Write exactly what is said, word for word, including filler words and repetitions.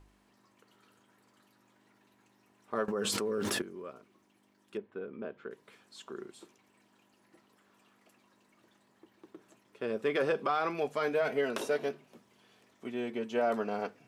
hardware store to uh, get the metric screws. Okay, I think I hit bottom. We'll find out here in a second if we did a good job or not.